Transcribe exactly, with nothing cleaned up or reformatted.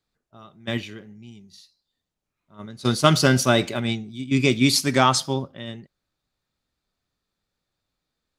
uh, measure and means. Um, and so in some sense, like, I mean, you, you get used to the gospel, and